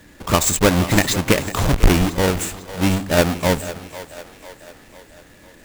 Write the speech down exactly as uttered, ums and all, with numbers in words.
classed as well. You can actually get a copy of the um, of